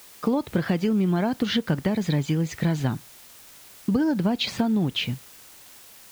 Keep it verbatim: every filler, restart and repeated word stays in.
Клод проходил мимо ратуши, когда разразилась гроза. Было два часа ночи.